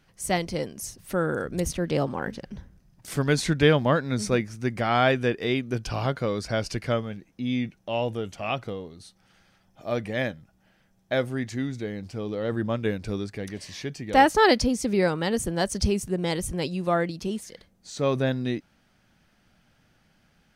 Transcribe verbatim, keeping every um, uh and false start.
sentence for Mister Dale Martin? For Mister Dale Martin, it's like the guy that ate the tacos has to come and eat all the tacos again every Tuesday until or every Monday until this guy gets his shit together. That's not a taste of your own medicine. That's a taste of the medicine that you've already tasted. So then, it,